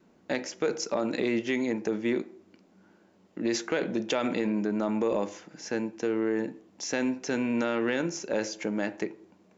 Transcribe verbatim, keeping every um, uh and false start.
Experts on aging interviewed described the jump in the number of centenarians as dramatic.